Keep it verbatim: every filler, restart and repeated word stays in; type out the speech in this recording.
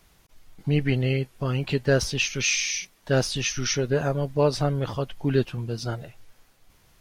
می بینید با اینکه دستش رو, ش... دستش رو شده اما باز هم میخواد گولتون بزنه.